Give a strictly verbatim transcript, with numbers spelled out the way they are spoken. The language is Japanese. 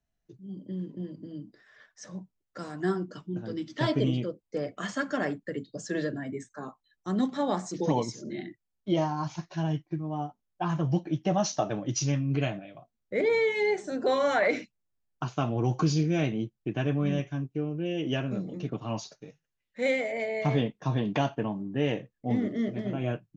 うんうんうんうん。そっか、なんか本当ね、鍛えてる人っ逆に、て朝から行ったりとかするじゃないですか。あのパワーすごいでそうです。すよね。いやー、朝から行くのは、あ、でも僕行ってました。でもいちねんぐらい前は。えー、すごい。朝もろくじぐらいに行って誰もいないうん環境でやるうんうん。のも結構楽しくて。へえ。カフェイン、カフェインガーって飲んで、音うん楽聴きながらうんや、